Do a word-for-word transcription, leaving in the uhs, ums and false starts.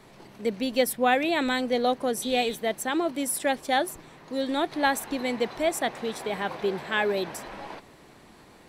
The biggest worry among the locals here is that some of these structures will not last given the pace at which they have been harried.